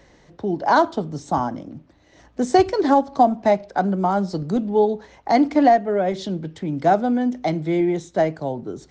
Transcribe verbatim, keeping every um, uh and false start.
pulled out of the signing. The second health compact undermines the goodwill and collaboration between government and various stakeholders.